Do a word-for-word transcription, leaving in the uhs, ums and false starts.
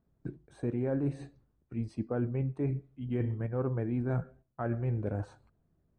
Cereales, principalmente y en menor medida almendras.